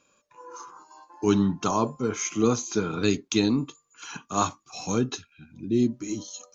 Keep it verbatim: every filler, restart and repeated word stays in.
Und da beschloss der Regent: Ab heute lebe ich